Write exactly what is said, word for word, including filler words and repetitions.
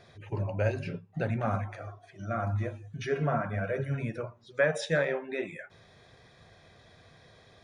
Furono Belgio, Danimarca, Finlandia, Germania, Regno Unito, Svezia e Ungheria.